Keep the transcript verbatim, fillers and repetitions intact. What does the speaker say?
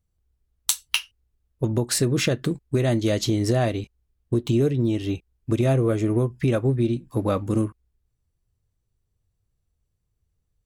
Obubokisi bushatu bw'erangi ya kinzaari butiire orunyiriri buri aha rubaju rw'obupiira bubiri obwa bururu.